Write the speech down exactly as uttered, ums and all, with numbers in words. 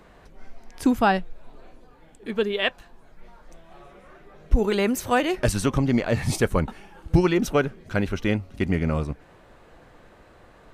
Zufall. Über die App? Pure Lebensfreude? Also so kommt ihr mir alle nicht davon. Pure Lebensfreude, kann ich verstehen, geht mir genauso.